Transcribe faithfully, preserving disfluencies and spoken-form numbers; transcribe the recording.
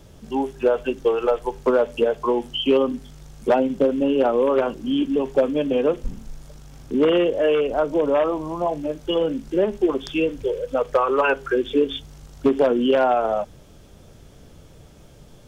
industrias, sectores de las cooperativas de producción, las intermediadoras y los camioneros, le eh, acordaron un aumento del tres por ciento en la tabla de precios que se había